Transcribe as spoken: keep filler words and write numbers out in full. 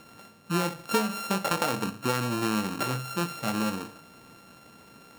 You have just checked out a brand new Rescue Channel.